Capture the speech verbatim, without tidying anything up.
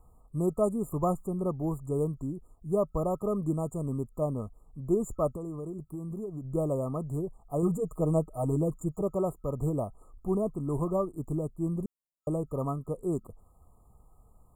नेताजी सुभाषचंद्र बोस जयंती या पराक्रम दिनाच्या निमित्तानं देश पातळीवरील केंद्रीय विद्यालयामध्ये आयोजित करण्यात आलेल्या चित्रकला स्पर्धेला पुण्यात लोहगाव इथल्या केंद्रीय विद्यालय क्रमांक एक